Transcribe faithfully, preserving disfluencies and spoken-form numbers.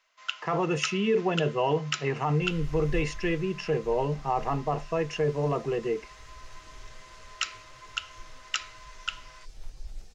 Cafodd y sir weinyddol ei rhannu'n fwrdeistrefau trefol a rhanbarthau trefol a gwledig.